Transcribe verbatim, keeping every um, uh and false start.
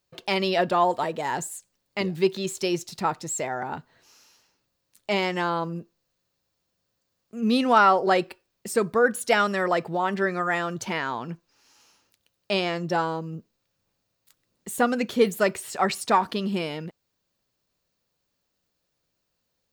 any adult, I guess. And yeah. Vicky stays to talk to Sarah. And um, meanwhile, like, so Bert's down there, like, wandering around town. And um, some of the kids, like, are stalking him.